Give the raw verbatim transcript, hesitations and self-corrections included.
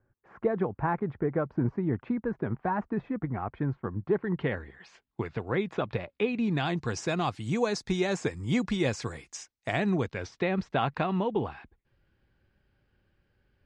Schedule package pickups and see your cheapest and fastest shipping options from different carriers, with rates up to eighty-nine percent off U S P S and U P S rates, and with the Stamps dot com mobile app.